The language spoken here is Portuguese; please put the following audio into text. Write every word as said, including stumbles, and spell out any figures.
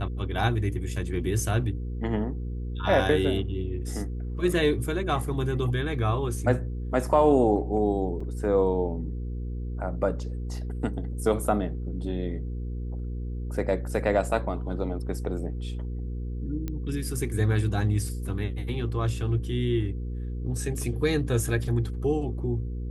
tava grávida e teve o chá de bebê, sabe? Uhum. É, pois é. Aí, Uhum. pois é, foi legal, foi um mantenedor bem legal, Mas, assim. mas qual o, o seu ah, budget? Seu orçamento de... Você quer, você quer gastar quanto, mais ou menos, com esse presente? Inclusive, se você quiser me ajudar nisso também, eu tô achando que uns cento e cinquenta, será que é muito pouco?